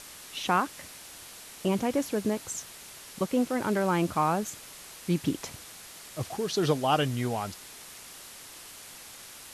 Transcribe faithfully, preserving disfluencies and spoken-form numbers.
shock, antidysrhythmics, looking for an underlying cause, repeat. Of course, there's a lot of nuance.